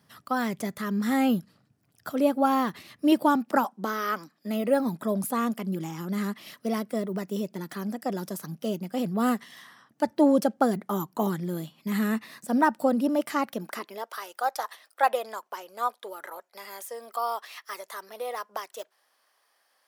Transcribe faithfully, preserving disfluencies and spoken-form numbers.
ก็อาจจะทำให้เขาเรียกว่ามีความเปราะบางในเรื่องของโครงสร้างกันอยู่แล้วนะคะเวลาเกิดอุบัติเหตุแต่ละครั้งถ้าเกิดเราจะสังเกตเนี่ยก็เห็นว่าประตูจะเปิดออกก่อนเลยนะคะสำหรับคนที่ไม่คาดเข็มขัดนิรภัยก็จะกระเด็นออกไปนอกตัวรถนะคะซึ่งก็อาจจะทำให้ได้รับบาดเจ็บ